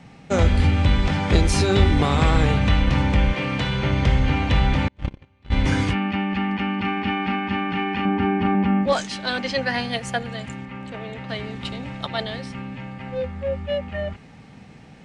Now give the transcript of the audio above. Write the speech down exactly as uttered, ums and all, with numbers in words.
Into mine. Watch an audition for Hey Hey Saturday. Do you want me to play you a tune up my nose?